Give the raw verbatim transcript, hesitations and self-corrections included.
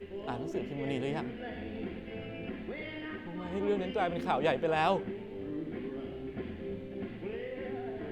อ่านหนังสือพิมพ์วันนี้หรือยังทำไมเรื่องนั้นกลายเป็นข่าวใหญ่ไปแล้ว